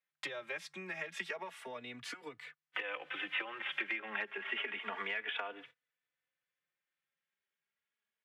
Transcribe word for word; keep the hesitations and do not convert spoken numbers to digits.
Der Westen hält sich aber vornehm zurück. Der Oppositionsbewegung hätte es sicherlich noch mehr geschadet,